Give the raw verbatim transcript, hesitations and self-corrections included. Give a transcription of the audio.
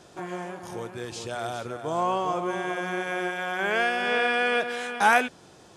خودش اربابه.